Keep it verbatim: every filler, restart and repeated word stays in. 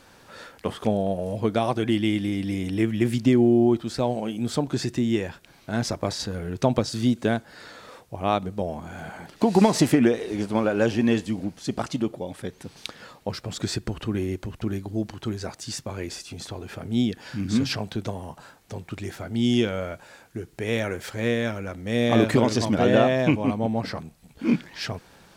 Lorsqu'on regarde les, les, les, les, les vidéos et tout ça, on, il nous semble que c'était hier. Hein, ça passe, le temps passe vite. Hein. Voilà, mais bon. Euh... Comment s'est fait le, exactement la, la genèse du groupe? C'est parti de quoi en fait? Oh, je pense que c'est pour tous les pour tous les groupes, pour tous les artistes, pareil. C'est une histoire de famille. Mm-hmm. Ça chante dans dans toutes les familles. Euh, le père, le frère, la mère. En l'occurrence, Esmeralda. Bon, la maman chante chante